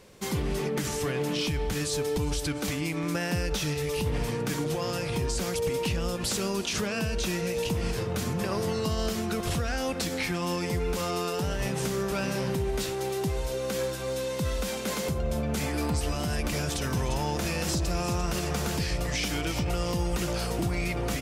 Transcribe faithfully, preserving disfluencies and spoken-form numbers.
If friendship is supposed to be magic, then why has ours become so tragic? I'm no longer proud to call you my friend. Feels like after all this time, you should have known we'd be